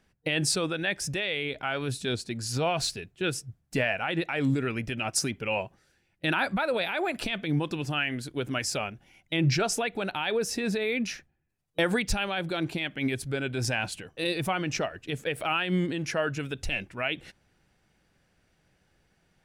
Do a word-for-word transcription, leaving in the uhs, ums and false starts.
And so the next day, I was just exhausted, just dead. I, I literally did not sleep at all. And I, by the way, I went camping multiple times with my son. And just like when I was his age, every time I've gone camping, it's been a disaster. If I'm in charge, if if I'm in charge of the tent, right?